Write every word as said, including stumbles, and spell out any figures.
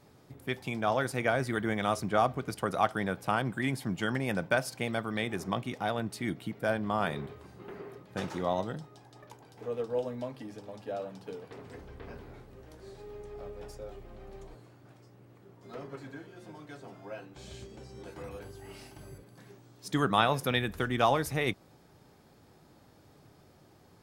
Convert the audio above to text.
fifteen dollars. Hey guys, you are doing an awesome job. Put this towards Ocarina of Time. Greetings from Germany, and the best game ever made is Monkey Island two. Keep that in mind. Thank you, Oliver. What are the rolling monkeys in Monkey Island two? I don't think so. No, but you do use Among Us on wrench. Literally. Stuart Miles donated thirty dollars. Hey.